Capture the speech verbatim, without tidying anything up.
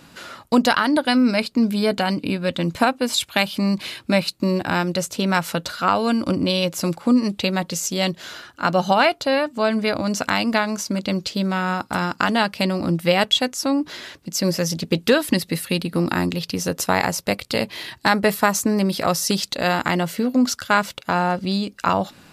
Unter anderem möchten wir dann über den Purpose sprechen, möchten ähm, das Thema Vertrauen und Nähe zum Kunden thematisieren. Aber heute wollen wir uns eingangs mit dem Thema äh, Anerkennung und Wertschätzung beziehungsweise die Bedürfnisbefriedigung eigentlich dieser zwei Aspekte äh, befassen, nämlich aus Sicht äh, einer Führungskraft, äh, wie auch